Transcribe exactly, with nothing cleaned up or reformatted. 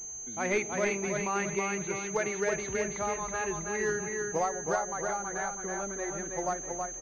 I hate playing these mind games. A sweaty red skin comment, that is weird. Well, I will grab my gun and ask to eliminate him politely.